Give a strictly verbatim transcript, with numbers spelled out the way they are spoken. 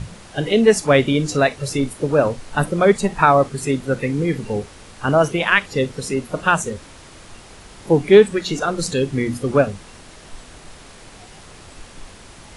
And in this way the intellect precedes the will, as the motive power precedes the thing movable, and as the active precedes the passive. For good which is understood moves the will.